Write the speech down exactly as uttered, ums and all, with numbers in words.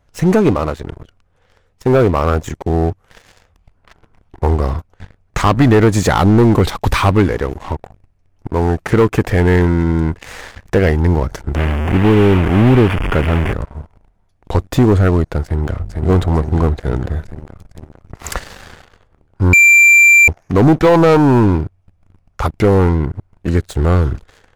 생각이 많아지는 거죠. 생각이 많아지고 뭔가 답이 내려지지 않는 걸 자꾸 답을 내려고 하고 너무 그렇게 되는 때가 있는 것 같은데 이분은 우울해지기까지 한대요. 버티고 살고 있다는 생각. 이건 정말 공감이 되는데 음, 너무 뻔한 답변이겠지만